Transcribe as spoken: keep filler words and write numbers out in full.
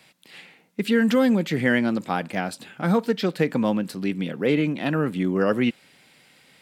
If you're enjoying what you're hearing on the podcast, I hope that you'll take a moment to leave me a rating and a review wherever you